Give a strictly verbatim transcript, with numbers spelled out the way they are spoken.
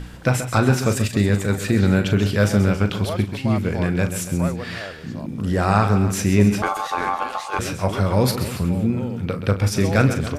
Das alles, was ich dir jetzt erzähle, natürlich erst in der Retrospektive in den letzten Jahren, Jahrzehnten, ist auch herausgefunden. Da, da passieren ganz interessante